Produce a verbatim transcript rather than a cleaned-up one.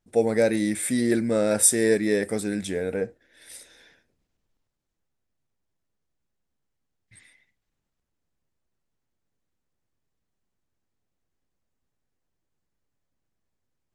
un po' magari film, serie, cose del genere.